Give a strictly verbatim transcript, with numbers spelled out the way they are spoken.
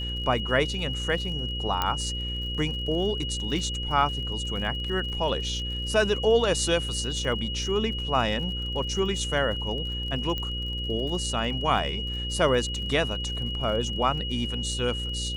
by grating and fretting the glass, bring all its least particles to an accurate polish, so that all their surfaces shall be truly plane or truly spherical, and look all the same way, so as together to compose one even surface.